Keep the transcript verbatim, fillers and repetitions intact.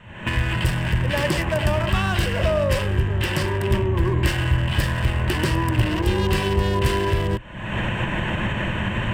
La vida normal.